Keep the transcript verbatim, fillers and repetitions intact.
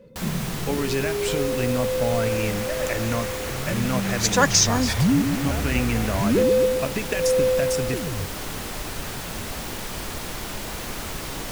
Or is it absolutely not buying in and not and not having the trust, not being united? I think that's the that's the difference.